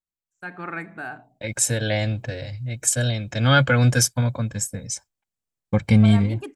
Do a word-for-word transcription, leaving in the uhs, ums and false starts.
Está correcta. Excelente, excelente. No me preguntes cómo contesté esa, porque ni Para mí idea. que